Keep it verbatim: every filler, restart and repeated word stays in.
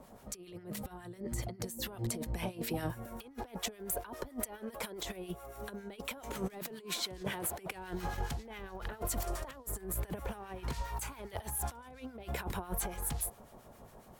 dealing with violent and disruptive behaviour in bedrooms up and down the country, a makeup revolution has begun. Now, out of thousands that applied, ten aspiring makeup artists